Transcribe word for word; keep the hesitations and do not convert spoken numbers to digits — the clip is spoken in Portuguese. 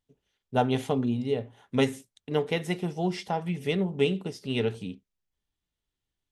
da minha família, mas não quer dizer que eu vou estar vivendo bem com esse dinheiro aqui.